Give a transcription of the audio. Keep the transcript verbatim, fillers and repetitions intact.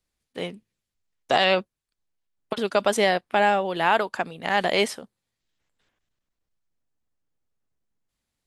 de- eh, por su capacidad para volar o caminar, a eso.